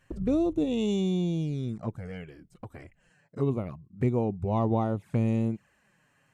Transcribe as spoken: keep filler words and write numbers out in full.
building. Okay, there it is. Okay. It was like a big old barbed wire fence.